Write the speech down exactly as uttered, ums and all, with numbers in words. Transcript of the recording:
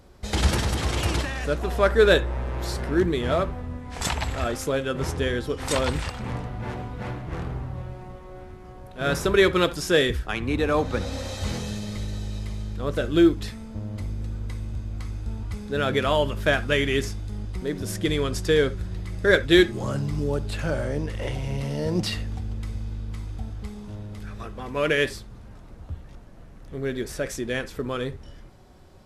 Is that the fucker that screwed me up? Oh, he slid down the stairs. What fun. Uh, somebody open up the safe. I need it open. I want that loot. Then I'll get all the fat ladies. Maybe the skinny ones too. Hurry up, dude. One more turn and... I want my monies. I'm gonna do a sexy dance for money.